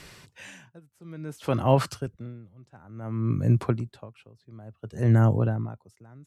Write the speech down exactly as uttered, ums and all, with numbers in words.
Also zumindest von Auftritten, unter anderem in Polit-Talkshows wie Maybrit Illner oder Markus Lanz.